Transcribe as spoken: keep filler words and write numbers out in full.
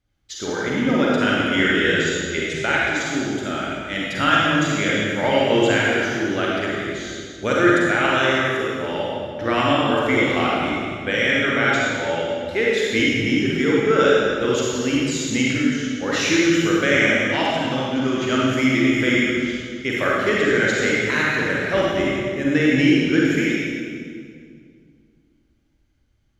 Store. And you know what time of year it is? It's back to school time, and time once again for all of those after-school activities. Whether it's ballet or football, drama or field hockey, band or basketball, kids' feet need to feel good. Those clean sneakers or shoes for band often don't do those young feet any favors. If our kids are going to stay active and healthy, then they need good feet.